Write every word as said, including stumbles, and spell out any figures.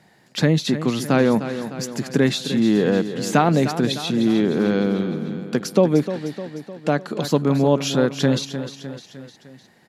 częściej korzystają z tych treści pisanych, z treści tekstowych, tak osoby młodsze częściej